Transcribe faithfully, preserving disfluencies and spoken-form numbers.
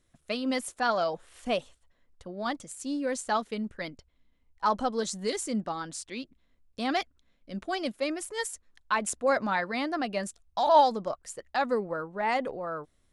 famous fellow, Faith, to want to see yourself in print. I'll publish this in Bond Street. Damn it, in point of famousness, I'd sport my random against all the books that ever were read or